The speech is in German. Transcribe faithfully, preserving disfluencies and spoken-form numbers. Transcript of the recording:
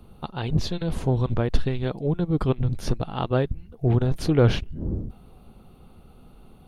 Einzelne Forenbeiträge ohne Begründung zu bearbeiten oder zu löschen.